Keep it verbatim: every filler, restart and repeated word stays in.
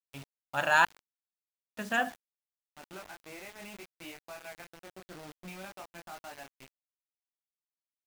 और रात सर मतलब अंधेरे में नहीं दिखती है, पर अगर तुम्हें कुछ रोशनी हो तो अपने साथ आ जाती है।